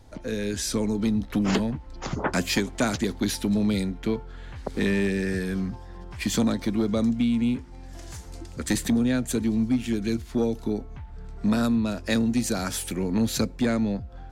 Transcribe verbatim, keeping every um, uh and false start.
eh, sono ventuno accertati a questo momento, eh, ci sono anche due bambini. La testimonianza di un vigile del fuoco: mamma, è un disastro, non sappiamo